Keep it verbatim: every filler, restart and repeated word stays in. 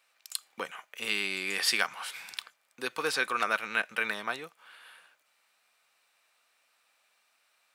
Bueno, y sigamos. Después de ser coronada reina de mayo,